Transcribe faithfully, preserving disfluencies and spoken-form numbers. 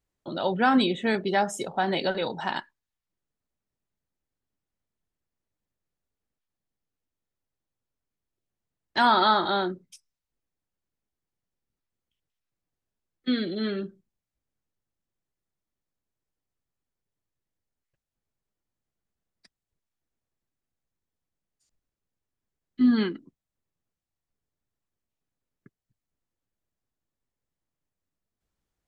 的。我不知道你是比较喜欢哪个流派。嗯嗯嗯嗯嗯嗯